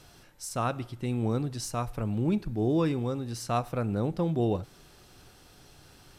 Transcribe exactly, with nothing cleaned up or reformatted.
sabe que tem um ano de safra muito boa e um ano de safra não tão boa.